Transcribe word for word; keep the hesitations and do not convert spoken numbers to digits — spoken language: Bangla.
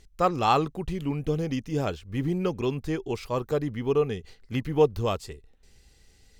তাঁর লালকুঠি লুণ্ঠনের ইতিহাস বিভিন্ন গ্রন্থে ও সরকারি বিবরণে লিপিবদ্ধ আছে